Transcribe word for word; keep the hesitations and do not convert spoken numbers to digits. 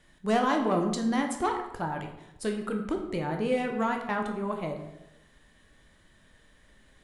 Well, I won't, and that's that, Cloudy. So you can put the idea right out of your head.